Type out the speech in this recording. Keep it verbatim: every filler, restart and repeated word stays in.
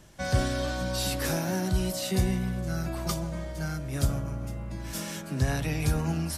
시간이 지나고 나면 나를 용서